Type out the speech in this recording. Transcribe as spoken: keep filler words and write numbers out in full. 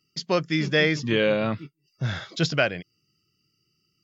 Facebook these days. Yeah. Just about any.